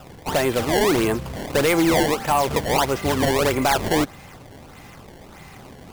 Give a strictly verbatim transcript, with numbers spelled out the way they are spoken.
things of one end, but every year they get calls from the office wanting to know where they can buy food.